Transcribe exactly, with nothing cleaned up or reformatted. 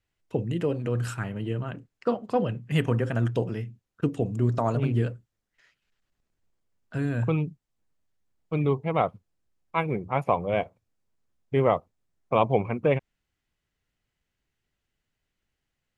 ผมนี่โดนโดนขายมาเยอะมากก็ก็เหมือนเหตุผลเดียวกันนารูโตะเลยคือผมดูตอนแล้วมันเยอะอืมเออคุณคุณดูแค่แบบภาคหนึ่งภาคสองก็ได้คือแบบสำหรับผมฮันเตอร์